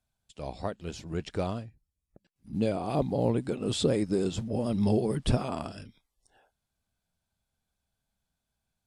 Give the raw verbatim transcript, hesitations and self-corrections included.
A heartless rich guy? Now, I'm only going to say this one more time.